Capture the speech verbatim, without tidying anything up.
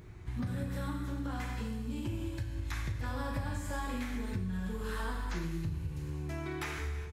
Merekam tempat ini, tak ada saling menaruh hati.